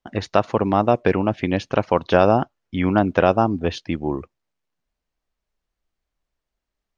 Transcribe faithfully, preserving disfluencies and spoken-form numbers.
Està formada per una finestra forjada i una entrada amb vestíbul.